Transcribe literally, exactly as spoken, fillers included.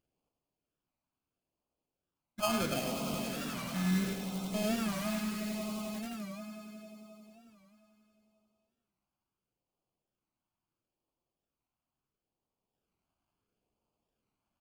なんでだろう。